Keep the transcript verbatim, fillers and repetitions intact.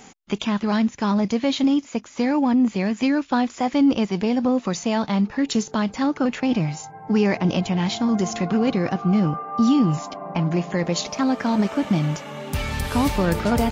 The Catharine Scala Division eight six zero one zero zero five seven is available for sale and purchase by Telco Traders. We are an international distributor of new, used, and refurbished telecom equipment. Call for a quote at